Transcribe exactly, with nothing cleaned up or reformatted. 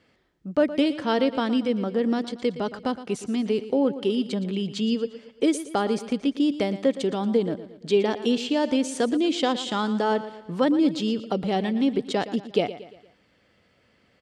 बड्डे खारे पानी दे मगरमच्छ ते बक्ख बक्ख किस्में दे होर केई जंगली जीव इस पारिस्थितिकी तैंतर च रौंह्दे न, जेह्‌ड़ा एशिया दे सभनें शा शानदार वन्यजीव अभयारण्यें बिच्चा इक ऐ।